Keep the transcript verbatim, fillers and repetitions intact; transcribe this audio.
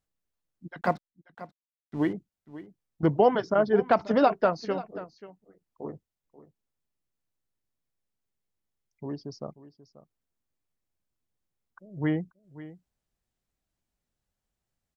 De cap- de cap- oui, oui. De bons messages et de captiver l'attention. Oui, oui, oui, c'est ça. Oui, c'est ça. Oui, oui,